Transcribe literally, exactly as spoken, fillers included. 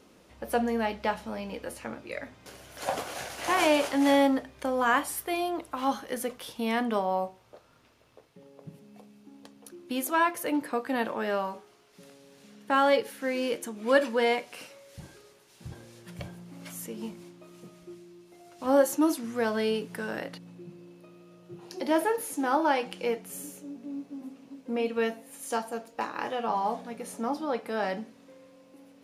That's something that I definitely need this time of year. Okay, and then the last thing, oh, is a candle. Beeswax and coconut oil. Phthalate free, it's a wood wick. Let's see. Oh, it smells really good. It doesn't smell like it's made with stuff that's bad at all. Like, it smells really good.